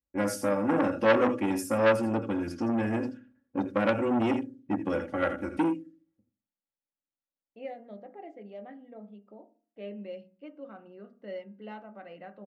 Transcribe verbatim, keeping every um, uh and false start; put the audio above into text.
gastado nada. Todo lo que he estado haciendo pues estos meses es para reunir y poder pagarte a ti. ¿Y no te parecería más lógico que en vez que tus amigos te den plata para ir a tomar